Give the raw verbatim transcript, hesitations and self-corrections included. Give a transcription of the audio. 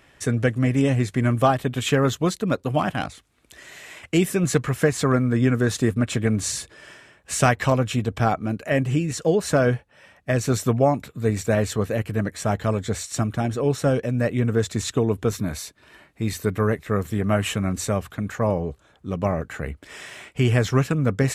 In big media, he's been invited to share his wisdom at the White House. Ethan's a professor in the University of Michigan's psychology department, and he's also, as is the wont these days with academic psychologists sometimes, also in that university school of business. He's the director of the Emotion and Self-Control Laboratory. He has written the best